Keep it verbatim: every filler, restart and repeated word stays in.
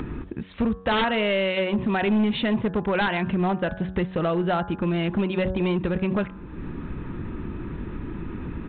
sfruttare insomma reminiscenze popolari. Anche Mozart spesso l'ha usati come, come divertimento, perché in qualche